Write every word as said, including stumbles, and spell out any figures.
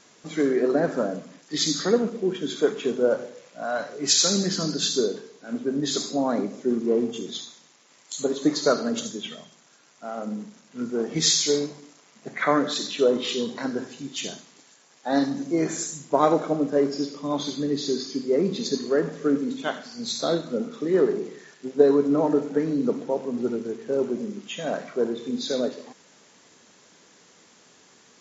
through eleven, this incredible portion of Scripture that uh, is so misunderstood and has been misapplied through the ages. But it speaks about the nation of Israel. Um, the history, the current situation, and the future. And if Bible commentators, pastors, ministers through the ages had read through these chapters and studied them clearly, there would not have been the problems that have occurred within the church, where there's been so much